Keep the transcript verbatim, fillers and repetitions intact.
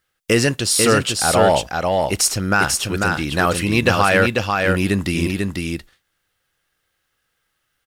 isn't to search, isn't to search at, all. at all. It's to match it's to with match Indeed. Now, with if you Indeed. need to now, hire, you need to hire, you need Indeed. You need Indeed.